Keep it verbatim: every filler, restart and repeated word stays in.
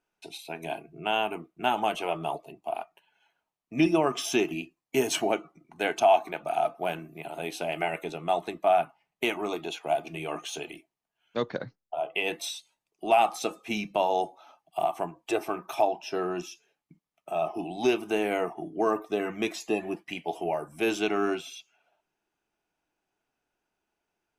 Again, not a, not much of a melting pot. New York City is what they're talking about when, you know, they say America is a melting pot. It really describes New York City. Okay. Uh, it's lots of people uh, from different cultures uh, who live there, who work there, mixed in with people who are visitors.